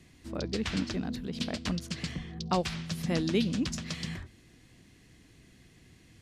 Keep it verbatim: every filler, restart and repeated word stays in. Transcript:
Folge. Die findet ihr natürlich bei uns auch verlinkt.